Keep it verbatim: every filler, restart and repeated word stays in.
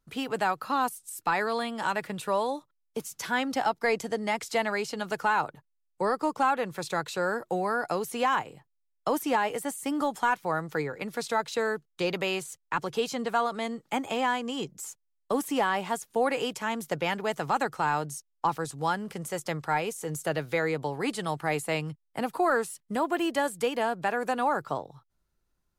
compete without costs spiraling out of control? It's time to upgrade to the next generation of the cloud, Oracle Cloud Infrastructure, or O C I. O C I is a single platform for your infrastructure, database, application development, and A I needs. O C I has four to eight times the bandwidth of other clouds, offers one consistent price instead of variable regional pricing, and of course, nobody does data better than Oracle.